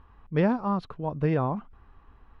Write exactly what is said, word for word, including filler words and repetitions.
May I ask what they are?